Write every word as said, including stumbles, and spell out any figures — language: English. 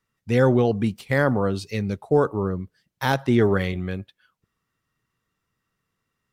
there will be cameras in the courtroom at the arraignment